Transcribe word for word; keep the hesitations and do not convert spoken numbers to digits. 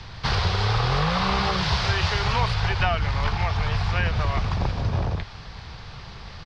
еще и нос придавлен, возможно, из-за этого